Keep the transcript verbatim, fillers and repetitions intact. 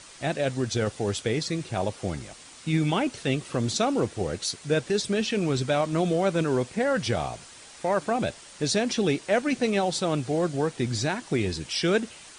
at Edwards Air Force Base in California. You might think from some reports that this mission was about no more than a repair job. Far from it. Essentially, everything else on board worked exactly as it should,